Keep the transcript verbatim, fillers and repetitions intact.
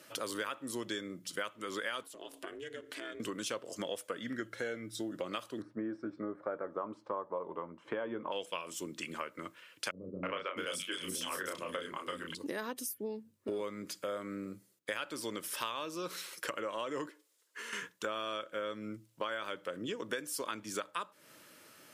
Also wir hatten so den, wir hatten, also er hat so oft bei mir gepennt und ich habe auch mal oft bei ihm gepennt, so übernachtungsmäßig, ne, Freitag, Samstag war oder Ferien auch, war so ein Ding halt, ne. Teilweise dann erst vier, fünf Tage dann mal bei dem anderen gewesen. Ja, hattest du. Und ähm, er hatte so eine Phase, keine Ahnung, da ähm, war er halt bei mir und wenn es so an diese Ab